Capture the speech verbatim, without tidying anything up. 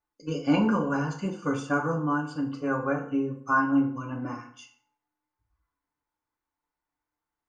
The angle lasted for several months until Wheatley finally won a match.